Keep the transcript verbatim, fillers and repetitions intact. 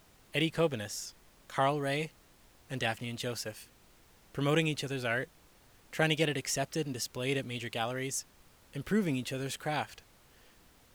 Eddie Kobenis, Carl Ray, and Daphne and Joseph, promoting each other's art, trying to get it accepted and displayed at major galleries, improving each other's craft.